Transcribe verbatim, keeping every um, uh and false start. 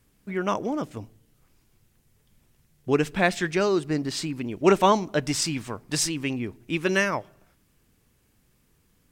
you're not one of them? What if Pastor Joe's been deceiving you? What if I'm a deceiver, deceiving you, even now?